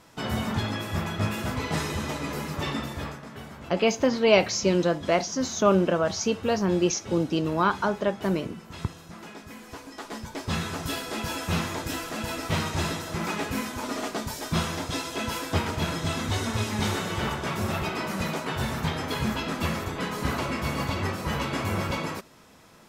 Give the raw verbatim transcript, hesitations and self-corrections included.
Aquestes reaccions adverses són reversibles en discontinuar el tractament.